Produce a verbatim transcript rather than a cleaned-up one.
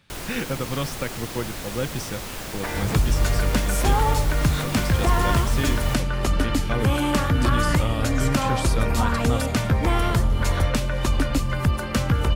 Это просто так выходит по записи. Вот, мы записываем все по Алексею. Сейчас по Алексею. Денис, а ты учишься на